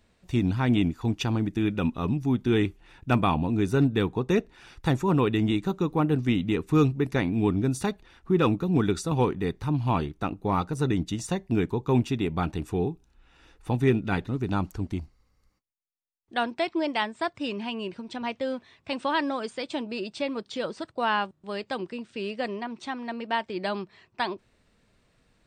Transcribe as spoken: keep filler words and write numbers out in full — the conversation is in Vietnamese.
Thìn hai không hai tư đầm ấm vui tươi, đảm bảo mọi người dân đều có Tết, thành phố Hà Nội đề nghị các cơ quan đơn vị địa phương bên cạnh nguồn ngân sách huy động các nguồn lực xã hội để thăm hỏi, tặng quà các gia đình chính sách, người có công trên địa bàn thành phố. Phóng viên Đài Tiếng nói Việt Nam thông tin. Đón Tết Nguyên đán Giáp Thìn hai không hai tư, thành phố Hà Nội sẽ chuẩn bị trên một triệu suất quà với tổng kinh phí gần năm trăm năm mươi ba tỷ đồng tặng